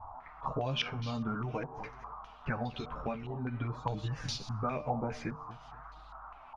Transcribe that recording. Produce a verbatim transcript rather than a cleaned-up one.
trois chemin de Lourette, quarante-trois mille deux cent dix Bas-en-Basset